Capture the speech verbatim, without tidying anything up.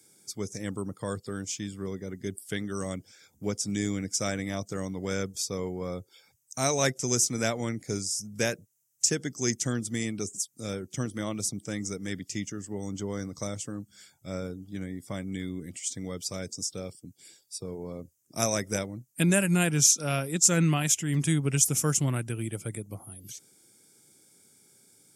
It's with Amber MacArthur, and she's really got a good finger on what's new and exciting out there on the web. So uh, I like to listen to that one because that typically turns me into uh, turns me on to some things that maybe teachers will enjoy in the classroom. Uh, you know, you find new interesting websites and stuff, and so uh, I like that one. And Net at Night is uh, it's on my stream too, but it's the first one I delete if I get behind.